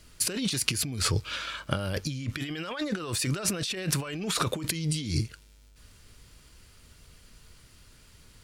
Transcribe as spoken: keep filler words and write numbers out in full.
исторический смысл. И переименование годов всегда означает войну с какой-то идеей.